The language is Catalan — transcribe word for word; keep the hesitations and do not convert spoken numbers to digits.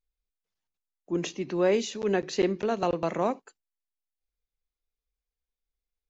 Constitueix un exemple del barroc.